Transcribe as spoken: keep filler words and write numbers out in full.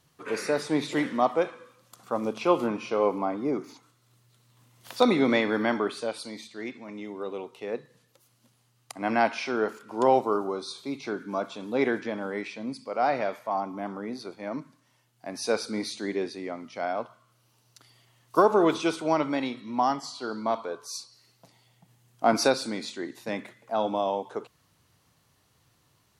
The Sesame Street Muppet from the children's show of my youth. Some of you may remember Sesame Street when you were a little kid. And I'm not sure if Grover was featured much in later generations, but I have fond memories of him and Sesame Street as a young child. Grover was just one of many monster Muppets on Sesame Street. Think Elmo, Cookie.